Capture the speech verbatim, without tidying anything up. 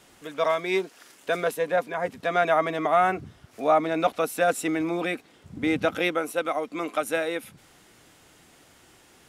بالبراميل تم استهداف ناحية التمانعة من معان ومن النقطة السادسة من مورك بتقريبا سبع أو ثمان قذائف.